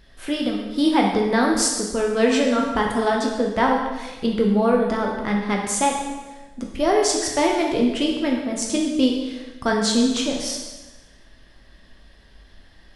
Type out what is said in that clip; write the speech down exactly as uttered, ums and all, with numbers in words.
Freedom. He had denounced the perversion of pathological doubt into moral doubt and had said, the purest experiment in treatment may still be conscientious.